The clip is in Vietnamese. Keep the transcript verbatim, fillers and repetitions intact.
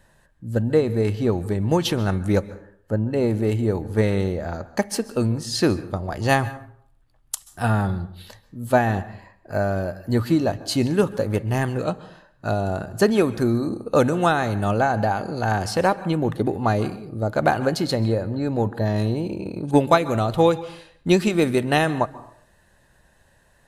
vấn đề về hiểu về môi trường làm việc, vấn đề về hiểu về uh, cách thức ứng xử và ngoại giao. Uh, và uh, nhiều khi là chiến lược tại Việt Nam nữa. Uh, rất nhiều thứ ở nước ngoài nó là đã là set up như một cái bộ máy và các bạn vẫn chỉ trải nghiệm như một cái guồng quay của nó thôi. Nhưng khi về Việt Nam